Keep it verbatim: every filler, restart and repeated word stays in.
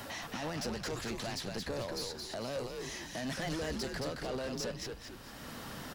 I went to the cookery class with the girls, hello, and I learned to cook, I learned to